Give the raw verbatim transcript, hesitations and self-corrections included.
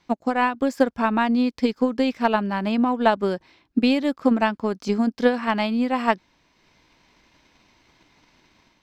नखरा बोसोरफामानि थैखौ दै खालामनानै मावब्लाबो बे रोखोम रांखौ दिहुनथ्रो हानायनि राहा